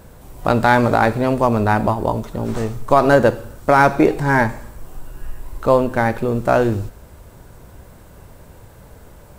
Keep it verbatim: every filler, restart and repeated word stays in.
bàn tay mà đại nhóm qua bàn tay bỏ bóng nhóm thêm còn nơi tập pra biết tha con cài luôn tư